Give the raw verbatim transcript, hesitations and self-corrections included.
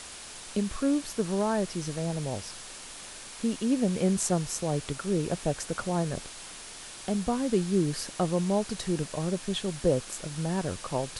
improves the varieties of animals. He even, in some slight degree, affects the climate, and by the use of a multitude of artificial bits of matter called